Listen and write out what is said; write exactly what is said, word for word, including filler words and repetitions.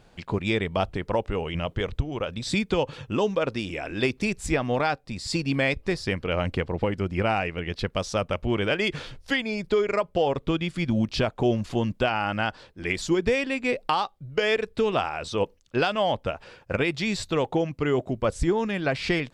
Il Corriere batte proprio in apertura di sito: Lombardia, Letizia Moratti si dimette, sempre anche a proposito di Rai perché c'è passata pure da lì, finito il rapporto di fiducia con Fontana, le sue deleghe a Bertolaso. La nota: registro con preoccupazione la scelta